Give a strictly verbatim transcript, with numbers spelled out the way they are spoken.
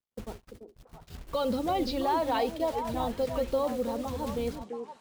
କନ୍ଧମାଳ ଜିଲ୍ଲା ରାଇକିଆ ଥାନା ଅନ୍ତର୍ଗତ ବୁଢ଼ାମାହା ବେସ୍